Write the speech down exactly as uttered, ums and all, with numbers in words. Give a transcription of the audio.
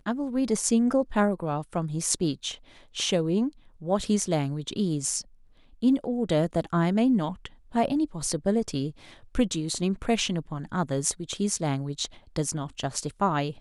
I will read a single paragraph from his speech, showing what his language is, in order that I may not, by any possibility, produce an impression upon others which his language does not justify.